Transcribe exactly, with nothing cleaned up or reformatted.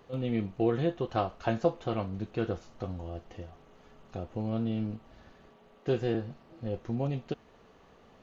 부모님이 뭘 해도 다 간섭처럼 느껴졌었던 것 같아요. 그러니까 부모님 뜻에, 네, 부모님 뜻